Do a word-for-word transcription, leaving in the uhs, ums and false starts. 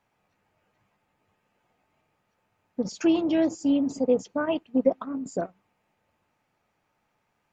The stranger seemed satisfied with the answer.